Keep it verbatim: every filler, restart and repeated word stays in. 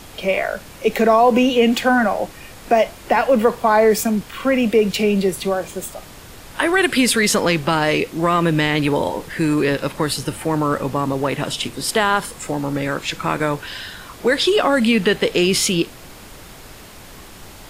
care. It could all be internal, but that would require some pretty big changes to our system. I read a piece recently by Rahm Emanuel, who, of course, is the former Obama White House chief of staff, former mayor of Chicago, where he argued that the A C